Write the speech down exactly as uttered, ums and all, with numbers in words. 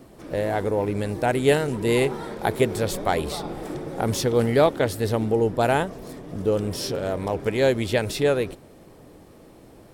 eh, agroalimentària d'aquests espais. En segon lloc, es desenvoluparà doncs, amb el període de vigència de